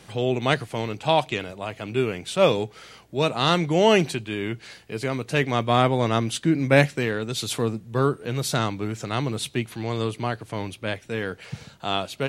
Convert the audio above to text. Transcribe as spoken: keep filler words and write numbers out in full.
hold a microphone and talk in it like I'm doing. So what I'm going to do is I'm going to take my Bible and I'm scooting back there. This is for Bert in the sound booth, and I'm going to speak from one of those microphones back there. Uh,